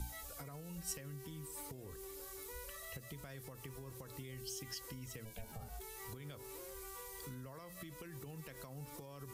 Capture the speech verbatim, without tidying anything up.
around seventy-four, thirty-five, forty-four, forty-eight, sixty, seventy, going up. A lot of people don't account for